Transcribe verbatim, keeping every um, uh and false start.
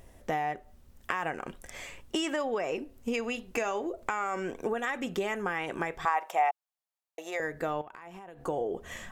that, I don't know. Either way, here we go. Um, when I began my, my podcast a year ago, I had a goal.